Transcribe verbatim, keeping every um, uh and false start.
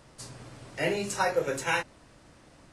Any type of attack